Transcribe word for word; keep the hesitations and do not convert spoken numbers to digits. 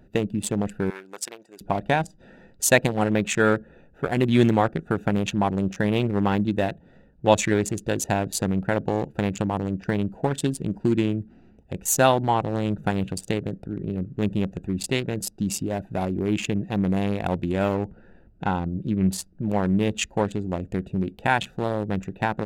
thank you so much for listening to this podcast. Second, I want to make sure for any of you in the market for financial modeling training, remind you that Wall Street Oasis does have some incredible financial modeling training courses, including Excel modeling, financial statement, through you know linking up the three statements, D C F, valuation, M and A, L B O, um, even more niche courses like thirteen-week cash flow, venture capital